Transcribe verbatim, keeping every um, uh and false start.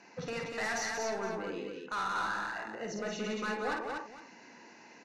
can't fast forward me uh, as much as you might want.